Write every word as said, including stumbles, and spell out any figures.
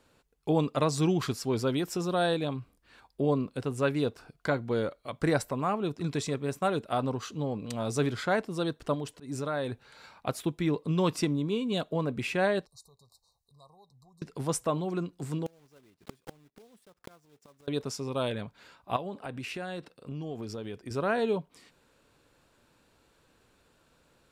Он разрушит свой завет с Израилем, он этот завет как бы приостанавливает, или точнее приостанавливает, а наруш... ну, завершает этот завет, потому что Израиль отступил, но тем не менее он обещает, что этот народ будет восстановлен в Новом Завете. То есть он не полностью отказывается от завета с Израилем, а он обещает Новый Завет Израилю.